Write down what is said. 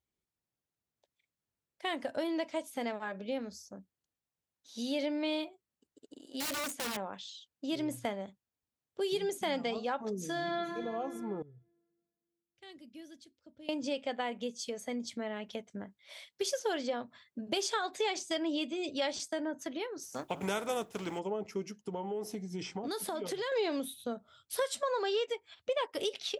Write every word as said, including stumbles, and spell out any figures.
Kanka önünde kaç sene var biliyor musun? yirmi yirmi sene var. yirmi sene. Bu yirmi yirmi sene senede az mı? yirmi sene az yaptığın mı? kanka göz açıp kapayıncaya kadar geçiyor. Sen hiç merak etme. Bir şey soracağım. beş altı yaşlarını, yedi yaşlarını hatırlıyor musun? Abi nereden hatırlayayım? O zaman çocuktum ama on sekiz yaşıma Nasıl hatırlıyorum. hatırlamıyor musun? Saçmalama yedi. Bir dakika ilk